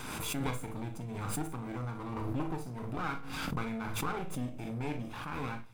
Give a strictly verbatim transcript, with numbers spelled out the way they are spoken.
sugar circulating in your system. We don't have a lot of glucose in your blood, but in actuality, it may be higher